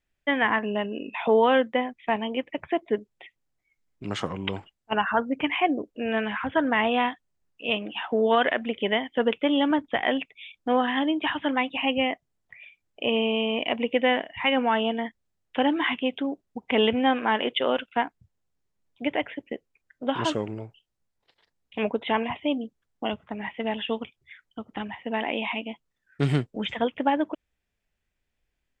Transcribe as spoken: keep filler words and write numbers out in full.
على الحوار ده، فانا جيت اكسبتد. ما شاء الله. انا حظي كان حلو ان انا حصل معايا يعني حوار قبل كده، فبالتالي لما اتسألت هو هل انتي حصل معاكي حاجة إيه قبل كده، حاجة معينة، فلما حكيته واتكلمنا مع الاتش ار فجيت اكسبتد. ده ما حظ. شاء الله. وما كنتش عاملة حسابي، ولا كنت عاملة حسابي على شغل، ولا كنت عاملة حسابي على اي حاجة. واشتغلت بعد